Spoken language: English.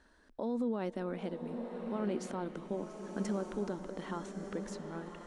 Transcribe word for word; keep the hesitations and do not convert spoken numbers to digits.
All the way they were ahead of me, one on each side of the horse, until I pulled up at the house in the Brixton Road.